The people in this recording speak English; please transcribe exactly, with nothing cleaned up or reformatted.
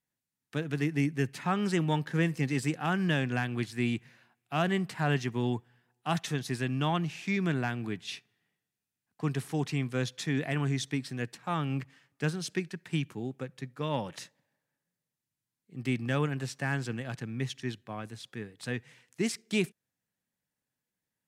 But, but the, the, the tongues in First Corinthians is the unknown language, the unintelligible utterances, a non-human language. According to fourteen verse two, anyone who speaks in a tongue doesn't speak to people, but to God. Indeed, no one understands them. They utter mysteries by the Spirit. So this gift